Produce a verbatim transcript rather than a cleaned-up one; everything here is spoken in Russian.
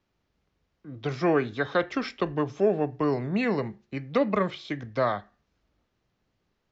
Джой, я хочу чтобы Вова был милым и добрым всегда.